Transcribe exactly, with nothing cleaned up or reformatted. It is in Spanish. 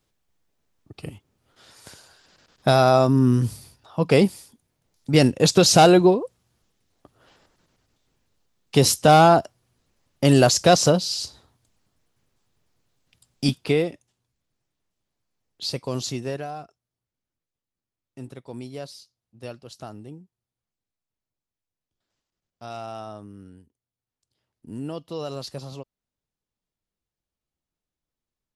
Ok. Am, ok. Bien, esto es algo que está en las casas y que se considera, entre comillas, de alto standing. Am, no todas las casas lo...